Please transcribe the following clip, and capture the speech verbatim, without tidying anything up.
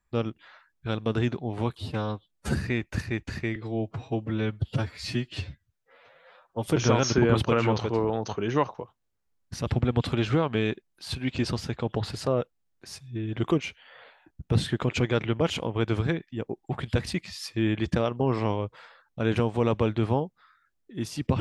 Dans le Real Madrid, on voit qu'il y a un très très très gros problème tactique. En fait, le Genre, Real ne c'est un propose pas de problème jeu, en entre, fait. entre les joueurs, quoi. C'est un problème entre les joueurs, mais celui qui est censé compenser ça, c'est le coach. Parce que quand tu regardes le match, en vrai de vrai, il n'y a au- aucune tactique. C'est littéralement genre, allez, j'envoie la balle devant, et si par